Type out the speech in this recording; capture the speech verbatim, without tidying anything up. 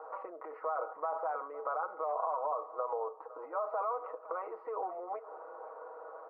این کشور به سر میبرند را آغاز نمود. ضیا سراج رئیس عمومی